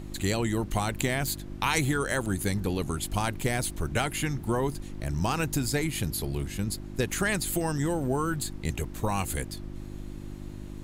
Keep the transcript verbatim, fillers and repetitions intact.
Scale your podcast? I Hear Everything delivers podcast production, growth, and monetization solutions that transform your words into profit.